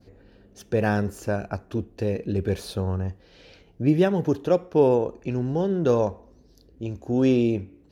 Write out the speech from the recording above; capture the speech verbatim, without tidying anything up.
speranza a tutte le persone. Viviamo purtroppo in un mondo in cui